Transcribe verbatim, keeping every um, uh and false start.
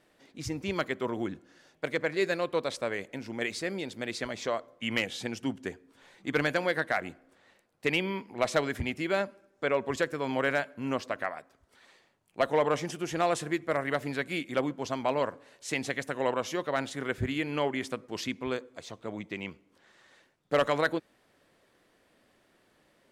I sentim aquest orgull, perquè per Lleida no tot està bé, ens ho mereixem i ens mereixem això i més, sens dubte. I permeteu-me que acabi. Tenim la seu definitiva, però el projecte del Morera no està acabat. La col·laboració institucional ha servit per arribar fins aquí i la vull posar en valor. Sense aquesta col·laboració, que abans s'hi referien, no hauria estat possible això que avui tenim. Però caldrà